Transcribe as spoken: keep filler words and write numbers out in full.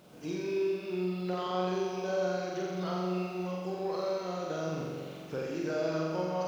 إن علينا جمعه وقرآنه فإذا قرأ